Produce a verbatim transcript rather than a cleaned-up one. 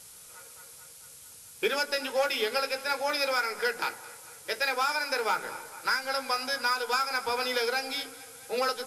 இருபத்தஞ்சு கோடி எங்களுக்கு எத்தனை கோடி தருவார்கள் கேட்டால் எத்தனை வாகனம் தருவார்கள்? நாங்களும் வந்து நாலு வாகன பவனியில் இறங்கி உங்களுக்கு